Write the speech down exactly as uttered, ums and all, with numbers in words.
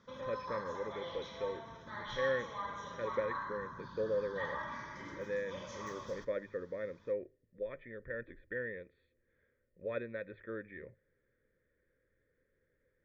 touched on it a little bit, but so your parents had a bad experience, they sold all their rentals, and then when you were twenty-five, you started buying them. So watching your parents' experience, why didn't that discourage you?